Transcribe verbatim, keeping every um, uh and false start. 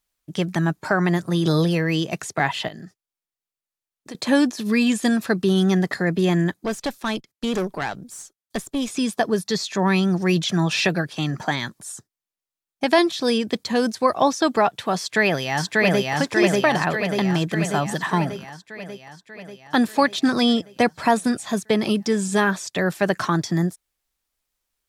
give them a permanently leery expression. The toad's reason for being in the Caribbean was to fight beetle grubs, a species that was destroying regional sugarcane plants. Eventually, the toads were also brought to Australia, Australia where they quickly Australia, spread out Australia, and made themselves Australia, at home. Australia, Australia, Unfortunately, their presence has been a disaster for the continent's